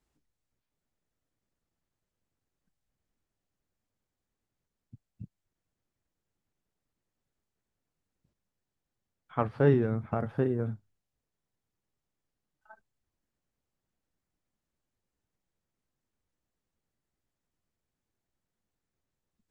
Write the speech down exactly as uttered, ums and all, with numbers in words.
حرفيا حرفيا.